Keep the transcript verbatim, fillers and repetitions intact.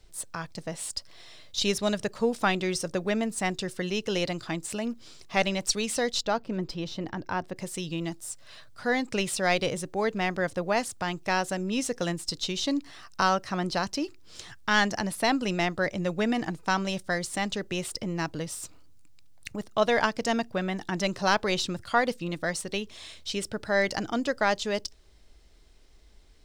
activist. She is one of the co-founders of the Women's Centre for Legal Aid and Counselling, heading its research, documentation and advocacy units. Currently, Soraya is a board member of the West Bank Gaza Musical Institution, Al Kamanjati, and an assembly member in the Women and Family Affairs Centre based in Nablus. With other academic women and in collaboration with Cardiff University, she has prepared an undergraduate